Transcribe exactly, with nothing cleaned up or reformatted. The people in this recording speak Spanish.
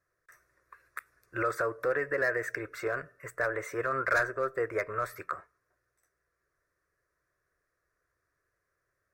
Los autores de la descripción establecieron rasgos de diagnóstico.